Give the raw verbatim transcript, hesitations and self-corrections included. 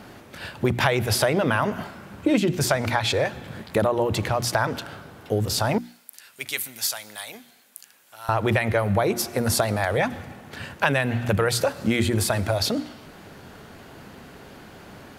We pay the same amount, usually to the same cashier, get our loyalty card stamped, all the same. We give them the same name. Uh, we then go and wait in the same area. And then the barista, usually the same person,